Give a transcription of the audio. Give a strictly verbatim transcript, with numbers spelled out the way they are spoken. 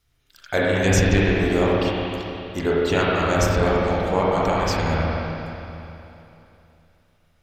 À l'université de New York, il obtient un master en droit international.